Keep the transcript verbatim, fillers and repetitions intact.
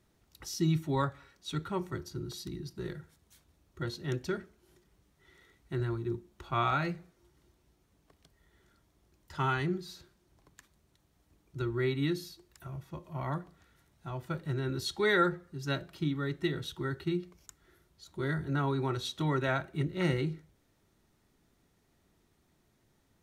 C for circumference, and the C is there. Press enter, and then we do pi times the radius, alpha r, alpha, and then the square is that key right there, square key, square, and now we want to store that in A.